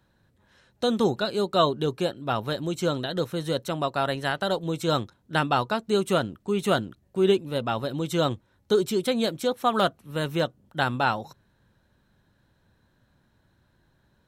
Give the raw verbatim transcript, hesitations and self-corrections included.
Tuân thủ các yêu cầu điều kiện bảo vệ môi trường đã được phê duyệt trong báo cáo đánh giá tác động môi trường, đảm bảo các tiêu chuẩn, quy chuẩn, quy định về bảo vệ môi trường, tự chịu trách nhiệm trước pháp luật về việc đảm bảo